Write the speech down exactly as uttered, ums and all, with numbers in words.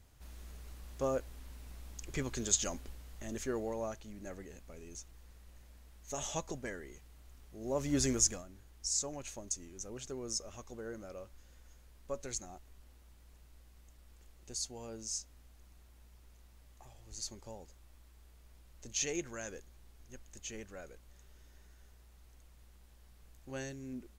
But people can just jump, and if you're a warlock, you never get hit by these. The Huckleberry. Love using this gun. So much fun to use. I wish there was a Huckleberry meta, but there's not. This was... Oh, what was this one called? The Jade Rabbit. Yep, the Jade Rabbit. When